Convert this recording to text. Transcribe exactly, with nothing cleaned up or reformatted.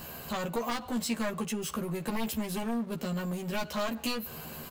थार को। आप कौन सी कार को चूज करोगे कमेंट्स में जरूर बताना। महिंद्रा थार के